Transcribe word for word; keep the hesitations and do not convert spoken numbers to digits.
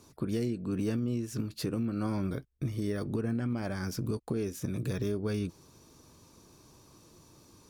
Kuri ahaiguru y'amaizi mukiro munonga nihiragura n'amaranzi g'okwezi nigareebwa ahaiguru.